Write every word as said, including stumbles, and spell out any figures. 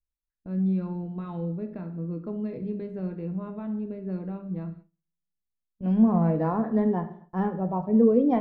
ờ, nhiều màu với cả rồi công nghệ như bây giờ để hoa văn như bây giờ đâu nhỉ. Đúng rồi đó, nên là à, và bà phải lưu ý nha,